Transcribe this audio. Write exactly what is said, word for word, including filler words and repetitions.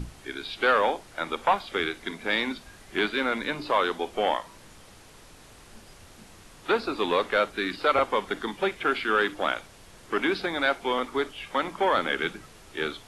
It is sterile, and the phosphate it contains is in an insoluble form. This is a look at the setup of the complete tertiary plant, producing an effluent which, when chlorinated, is